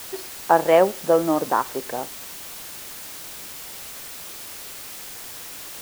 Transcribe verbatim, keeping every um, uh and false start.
arreu del nord d'Àfrica.